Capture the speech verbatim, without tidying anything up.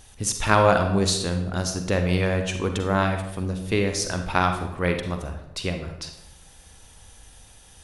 His power and wisdom as the demiurge were derived from the fierce and powerful Great Mother, Tiamat.